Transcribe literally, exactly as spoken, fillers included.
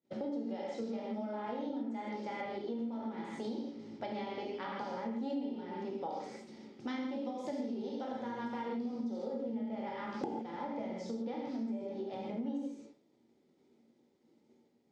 itu juga sudah mulai mencari-cari informasi penyakit apa lagi nih monkeypox. Monkeypox sendiri pertama kali muncul di negara Afrika dan sudah menjadi endemis